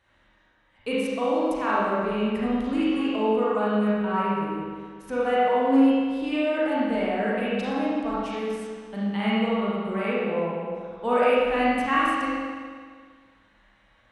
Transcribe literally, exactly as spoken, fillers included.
its old tower being completely overrun with ivy, so that only here and there a giant buttress, an angle of gray wall, or a fantastic